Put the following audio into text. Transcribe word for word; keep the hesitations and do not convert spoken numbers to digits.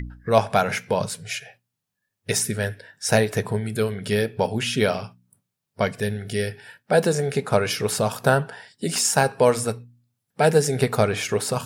راه براش باز میشه. استیون سری تکون میده و میگه باهوشی ها. باگدن میگه بعد از اینکه کارش رو ساختم یک صد بار زد... بعد از اینکه کارش رو ساختم